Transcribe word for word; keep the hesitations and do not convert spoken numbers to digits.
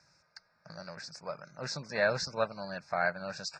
And then Ocean's Eleven. Ocean's, yeah, Ocean's Eleven only had five, and Ocean's